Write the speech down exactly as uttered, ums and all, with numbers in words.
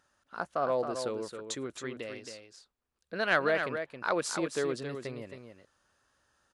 I thought all this over for two or three days, and then I reckoned I would see if there was anything in it.